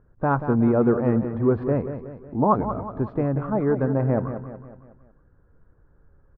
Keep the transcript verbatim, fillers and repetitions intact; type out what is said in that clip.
Fasten the other end to a stake, long enough to stand higher than the hammer.